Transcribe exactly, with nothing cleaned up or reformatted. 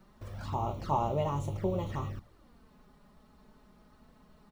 ขอขอเวลาสักครู่นะคะ